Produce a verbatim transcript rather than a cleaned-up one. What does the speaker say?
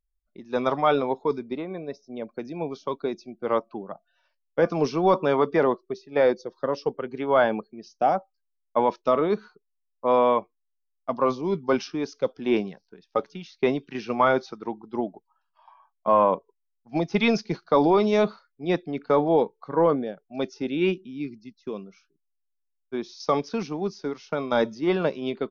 И для нормального хода беременности необходима высокая температура. Поэтому животные, во-первых, поселяются в хорошо прогреваемых местах, а во-вторых, э, образуют большие скопления. То есть фактически они прижимаются друг к другу. Э, в материнских колониях нет никого, кроме матерей и их детенышей. То есть самцы живут совершенно отдельно, и никакой